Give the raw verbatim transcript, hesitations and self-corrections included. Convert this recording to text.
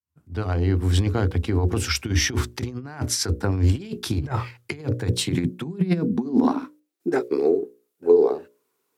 Да, и возникают такие вопросы, что еще в тринадцатом веке да. эта территория была. Да, ну, была.